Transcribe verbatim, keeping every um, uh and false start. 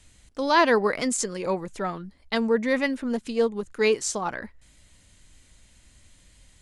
The latter were instantly overthrown, and were driven from the field with great slaughter.